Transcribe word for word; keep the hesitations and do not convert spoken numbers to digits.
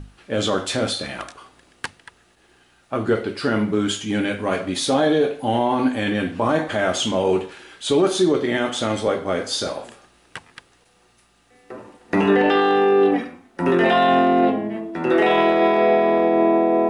as our test amp. I've got the Trim Boost unit right beside it, on and in bypass mode. So let's see what the amp sounds like by itself.